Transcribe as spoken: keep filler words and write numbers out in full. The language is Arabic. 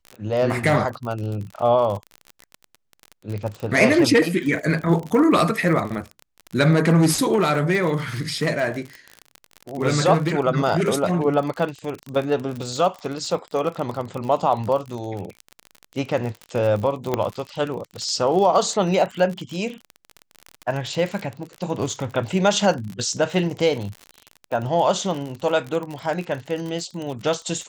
اللي هي المحكمة. المحاكمة ال- اه اللي كانت في مع ان انا الآخر شايف دي. يعني أنا هو كله لقطات حلوه عامه، لما كانوا بيسوقوا العربيه في الشارع دي، ولما كانوا وبالظبط، بير- ولما بيرقصوا. ولما كان في بال- بالظبط لسه كنت أقولك لما كان في المطعم برضو، دي كانت آه، برضو لقطات حلوة. بس هو أصلا ليه أفلام كتير أنا شايفها كانت ممكن تاخد أوسكار. كان في مشهد، بس ده فيلم تاني، كان هو أصلا طالع بدور محامي، كان فيلم اسمه Justice